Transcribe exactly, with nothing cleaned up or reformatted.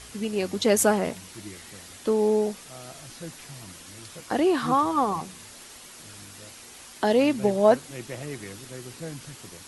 भी नहीं है, कुछ ऐसा है। Video camera. तो Uh, are so charming. They were such अरे beautiful हाँ, people. And, uh, अरे they, बहुत they, they behaviour, but they were so impeccable.